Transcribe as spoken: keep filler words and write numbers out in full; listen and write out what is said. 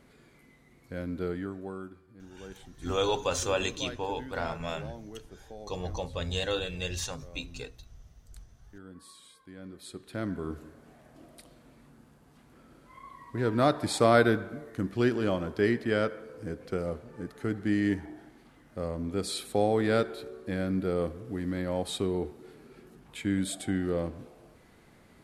Luego pasó al equipo Brahman como compañero de Nelson Piquet. We have not decided completely on a date yet. It uh, it could be um, this fall yet, and uh, we may also choose to uh,